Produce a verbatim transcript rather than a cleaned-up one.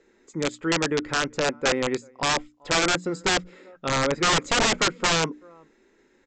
you know, stream or do content, uh, you know, just off tournaments and stuff. Uh, it's going to be a team effort from